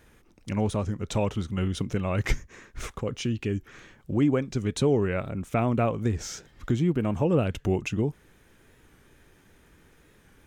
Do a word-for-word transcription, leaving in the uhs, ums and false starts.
And also I think the title is going to do something like, quite cheeky, we went to Victoria and found out this, because you've been on holiday to Portugal.